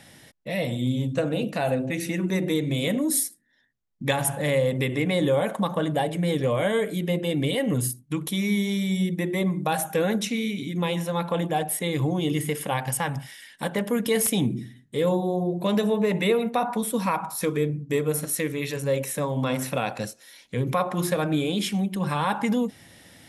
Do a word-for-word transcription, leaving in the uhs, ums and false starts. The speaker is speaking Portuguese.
É, e também, cara, eu prefiro beber menos, gas- é, beber melhor, com uma qualidade melhor e beber menos do que beber bastante e mais uma qualidade ser ruim, ele ser fraca, sabe? Até porque, assim, eu, quando eu vou beber, eu empapuço rápido se eu be- bebo essas cervejas aí que são mais fracas. Eu empapuço, ela me enche muito rápido